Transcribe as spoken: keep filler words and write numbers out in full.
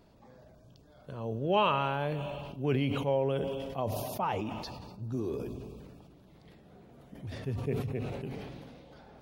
Now, why would he call it a fight good?